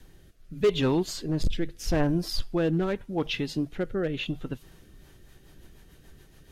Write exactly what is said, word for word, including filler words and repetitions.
Vigils, in a strict sense, were night watches in preparation for the